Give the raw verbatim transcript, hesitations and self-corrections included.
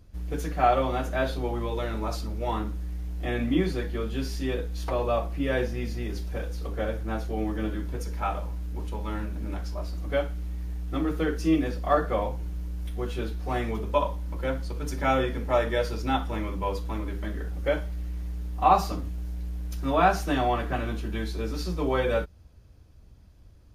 pizzicato, and that's actually what we will learn in lesson one. And in music, you'll just see it spelled out P I Z Z is pizz, okay? And that's when we're going to do pizzicato, which we'll learn in the next lesson, okay? Number thirteen is arco, which is playing with the bow, okay? So pizzicato, you can probably guess, is not playing with the bow, it's playing with your finger, okay? Awesome. And the last thing I want to kind of introduce is this is the way that